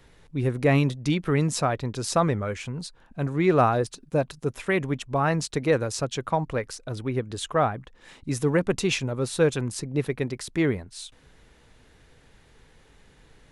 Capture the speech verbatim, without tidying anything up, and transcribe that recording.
We have gained deeper insight into some emotions and realized that the thread which binds together such a complex as we have described is the repetition of a certain significant experience.